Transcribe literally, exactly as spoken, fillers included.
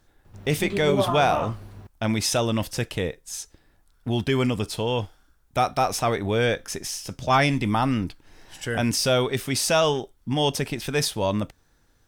If it goes well and we sell enough tickets, we'll do another tour. That That's how it works. It's supply and demand. It's true. And so if we sell more tickets for this one,